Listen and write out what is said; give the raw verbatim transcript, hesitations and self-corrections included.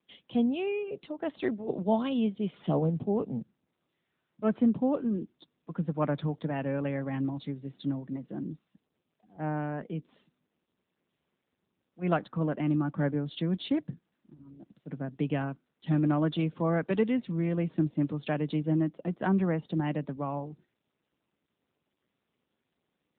Can you talk us through why is this so important? Well, it's important because of what I talked about earlier around multi-resistant organisms. Uh, it's we like to call it antimicrobial stewardship, um, sort of a bigger terminology for it, but it is really some simple strategies, and it's it's underestimated the role